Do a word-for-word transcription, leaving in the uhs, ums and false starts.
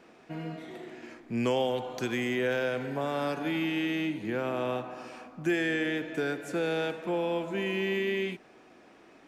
Notrie Maria, de te ce povii,